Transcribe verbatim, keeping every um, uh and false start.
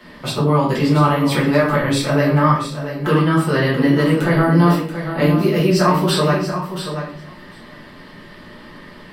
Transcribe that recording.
of the world that he's not answering their prayers. Are they not good enough? Are they, they didn't pray hard enough? And he's awful, so like,